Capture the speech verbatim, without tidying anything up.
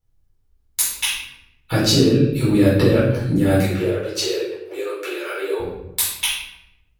Acel i wi adek nyagi pyera abicel bino pyera aryo.